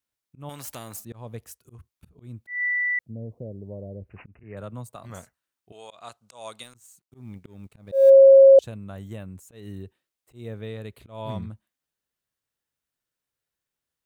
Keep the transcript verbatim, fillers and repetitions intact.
någonstans jag har växt upp och inte mig själv vara representerad någonstans. Nej. Och att dagens ungdom kan känna igen sig i tv, reklam. Mm.